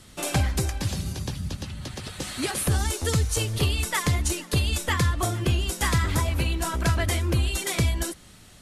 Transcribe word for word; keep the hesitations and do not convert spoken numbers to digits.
Yo soy tu chiquita, chiquita, bonita.